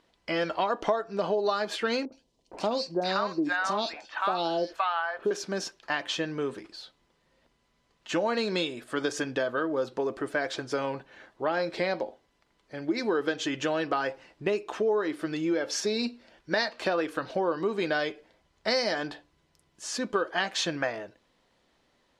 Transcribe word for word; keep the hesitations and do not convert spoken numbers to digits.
And our part in the whole live stream? Count down, Count the, down top the top five, five Christmas action movies. Joining me for this endeavor was Bulletproof Action's own Ryan Campbell. And we were eventually joined by Nate Quarry from the U F C, Matt Kelly from Horror Movie Night, and Super Action Man.